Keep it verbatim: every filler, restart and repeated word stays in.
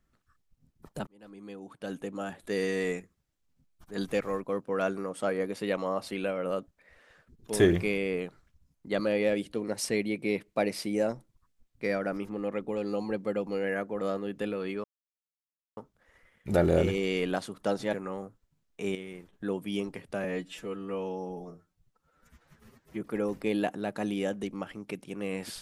También a mí me gusta el tema este del terror corporal, no sabía que se llamaba así, la verdad, Sí. porque ya me había visto una serie que es parecida, que ahora mismo no recuerdo el nombre, pero me voy acordando y te lo digo. Dale, dale. Eh, la sustancia, no, eh, lo bien que está hecho, lo, yo creo que la, la calidad de imagen que tiene es